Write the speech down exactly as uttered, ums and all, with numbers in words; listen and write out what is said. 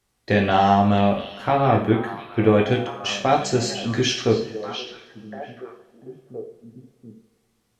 Der Name Karabük bedeutet „schwarzes Gestrüpp“.